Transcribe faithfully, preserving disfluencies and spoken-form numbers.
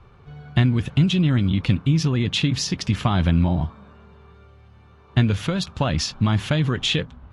And with engineering you can easily achieve sixty-five and more. And the first place, my favorite ship,